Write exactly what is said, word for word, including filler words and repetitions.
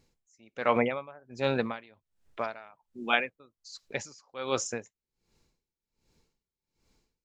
Sí, pero me llama más la atención el de Mario para jugar esos, esos juegos. es-